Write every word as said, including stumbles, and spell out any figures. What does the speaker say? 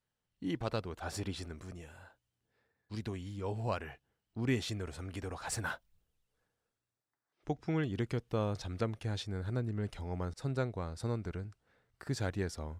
이 바다도 다스리시는 분이야. 우리도 이 여호와를 우리의 신으로 섬기도록 하세나. 폭풍을 일으켰다 잠잠케 하시는 하나님을 경험한 선장과 선원들은 그 자리에서